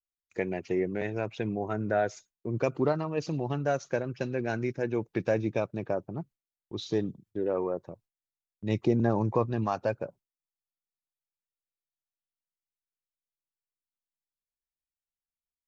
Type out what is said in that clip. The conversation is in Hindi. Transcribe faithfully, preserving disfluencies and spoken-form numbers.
करना चाहिए मेरे हिसाब से। मोहनदास, उनका पूरा नाम वैसे मोहनदास करमचंद गांधी था, जो पिताजी का आपने कहा था ना, उससे जुड़ा हुआ था। लेकिन उनको अपने माता का।